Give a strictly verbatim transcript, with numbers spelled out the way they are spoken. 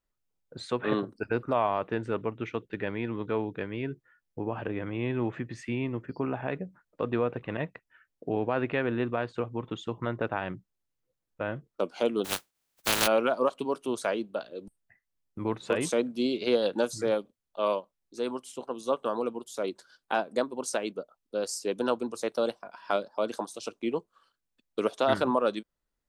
الصبح امم. كنت تطلع تنزل برضو شط جميل وجو جميل وبحر جميل وفي بيسين وفي كل حاجة، تقضي وقتك هناك. وبعد كده بالليل بقى عايز تروح بورتو السخنة انت تعامل. فاهم؟ طب حلو ده. انا ر- رحت بورتو سعيد بقى. بورتو بورسعيد. سعيد دي هي نفس، مم. اه زي بورتو السخنه بالظبط، معموله بورتو سعيد. آه، جنب بورسعيد بقى، بس بينها وبين بورسعيد حوالي ح- حوالي خمستاشر كيلو. رحتها اخر مم. مره دي